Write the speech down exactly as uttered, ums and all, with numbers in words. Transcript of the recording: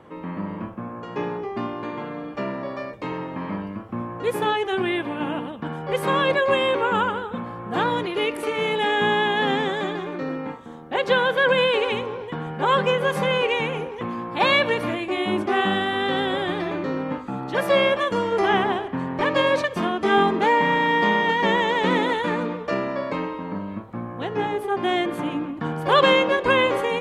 Beside the river, beside the river, down in Dixieland, bells are ringing, donkeys are singing, everything is grand. Just in the moonlight, plantations are down there. When there's a dancing, stopping and prancing.